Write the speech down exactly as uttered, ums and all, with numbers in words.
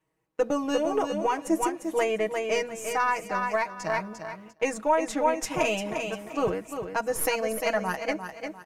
The balloon, the balloon once it's once inflated, inflated inside, inside the rectum, the rectum is going is to going retain, retain the fluids, fluids of the saline enema.